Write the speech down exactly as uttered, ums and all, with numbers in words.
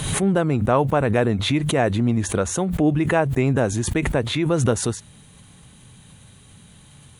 fundamental para garantir que a administração pública atenda às expectativas da sociedade.